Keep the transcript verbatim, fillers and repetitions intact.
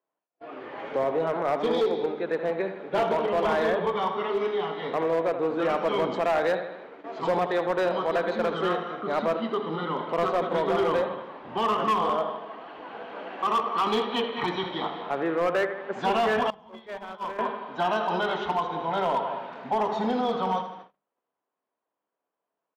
तो अभी हम आप लोगों को घूम के देखेंगे कौन कौन आए हैं। हम लोगों का दोस्त यहाँ पर बहुत सारा आ गए। सोमाती फोड़ा की तरफ से यहाँ पर थोड़ा सा प्रोग्राम है। अभी रोड एक যারা তোমাদের সমাজ নিতনের বড় সিনিয়র জমাত